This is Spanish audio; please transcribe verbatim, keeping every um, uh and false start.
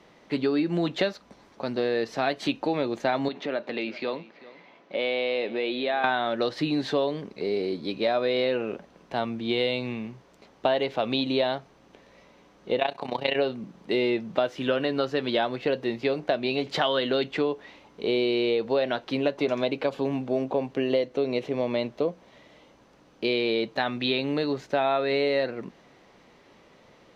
que yo vi muchas cuando estaba chico, me gustaba mucho la televisión. Eh, veía Los Simpson, eh, llegué a ver también Padre de Familia. Eran como géneros eh, vacilones, no sé, me llamaba mucho la atención. También El Chavo del Ocho. Eh, bueno, aquí en Latinoamérica fue un boom completo en ese momento. Eh, también me gustaba ver